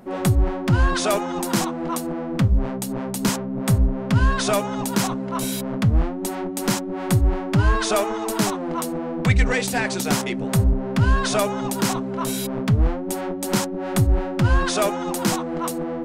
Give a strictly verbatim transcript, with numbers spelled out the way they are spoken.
So, so, so, we could raise taxes on people. So, so,